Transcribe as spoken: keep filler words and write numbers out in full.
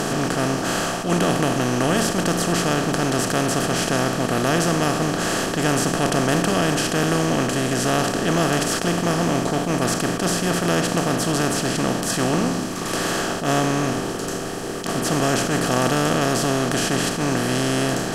kann und auch noch ein neues mit dazu schalten kann, das Ganze verstärken oder leiser machen, die ganze Portamento-Einstellung und wie gesagt immer Rechtsklick machen und gucken, was gibt es hier vielleicht noch an zusätzlichen Optionen. Ähm, zum Beispiel gerade äh, so Geschichten wie